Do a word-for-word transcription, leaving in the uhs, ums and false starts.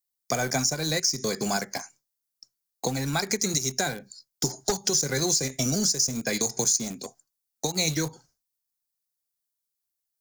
para alcanzar el éxito de tu marca. Con el marketing digital, tus costos se reducen en un sesenta y dos por ciento. Con ello,